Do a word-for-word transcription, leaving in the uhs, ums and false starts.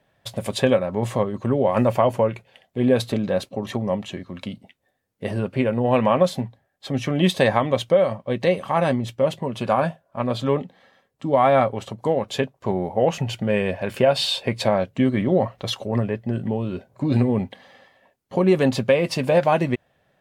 der fortæller dig, hvorfor økologer og andre fagfolk vælger at stille deres produktion om til økologi. Jeg hedder Peter Nordholm Andersen, som journalist er jeg ham, der spørger, og i dag retter jeg mine spørgsmål til dig, Anders Lund. Du ejer Åstrupgård tæt på Horsens med halvfjerds hektar dyrket jord, der skråner lidt ned mod Gudenåen. Prøv lige at vende tilbage til, hvad var det ved